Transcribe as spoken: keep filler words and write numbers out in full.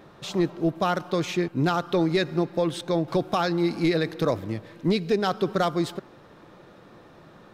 Właśnie uparto się na tą jedną polską kopalnię i elektrownię. Nigdy na to Prawo i Sprawiedliwość